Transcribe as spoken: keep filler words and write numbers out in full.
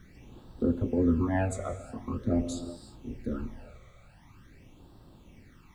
There are a couple other brands of front hookups with uh,